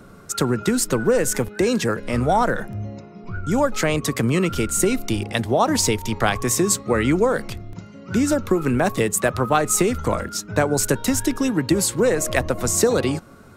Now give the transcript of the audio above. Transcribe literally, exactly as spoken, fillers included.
to reduce the risk of danger in water. You are trained to communicate safety and water safety practices where you work. These are proven methods that provide safeguards that will statistically reduce risk at the facility